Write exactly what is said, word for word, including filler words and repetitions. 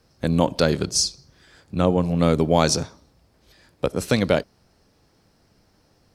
and not David's. No one will know the wiser. But the thing about